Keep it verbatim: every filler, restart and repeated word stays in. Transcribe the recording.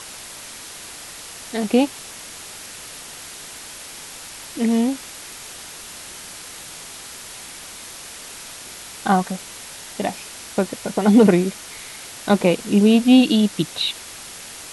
Oke. Mhm. Ah, okey. Gracias, porque está sonando horrible. Okey, Luigi y Peach.